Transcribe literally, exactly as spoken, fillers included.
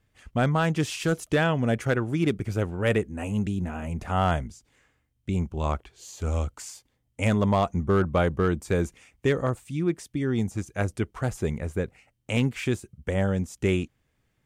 My mind just shuts down when I try to read it because I've read it ninety-nine times. Being blocked sucks. Anne Lamott in Bird by Bird says, there are few experiences as depressing as that anxious, barren state